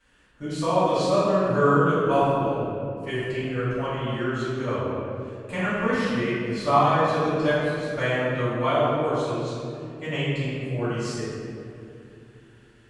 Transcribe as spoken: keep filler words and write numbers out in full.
who saw the southern herd of buffalo fifteen or twenty years ago can appreciate the size of the Texas band of wild horses in eighteen forty-six.